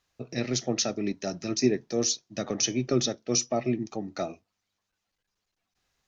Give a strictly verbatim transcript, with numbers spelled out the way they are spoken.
És responsabilitat dels directors d'aconseguir que els actors parlin com cal.